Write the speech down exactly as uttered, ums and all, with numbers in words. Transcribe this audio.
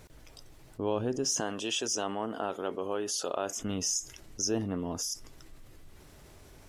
واحد سنجش زمان عقربه‌های ساعت نیست، ذهن ماست.